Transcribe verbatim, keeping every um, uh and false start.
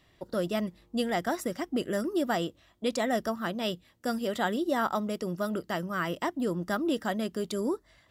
một tội danh nhưng lại có sự khác biệt lớn như vậy? Để trả lời câu hỏi này, cần hiểu rõ lý do ông Lê Tùng Vân được tại ngoại áp dụng cấm đi khỏi nơi cư trú.